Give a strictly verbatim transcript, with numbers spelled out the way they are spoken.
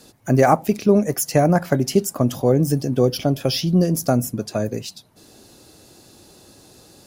An der Abwicklung externer Qualitätskontrollen sind in Deutschland verschiedene Instanzen beteiligt.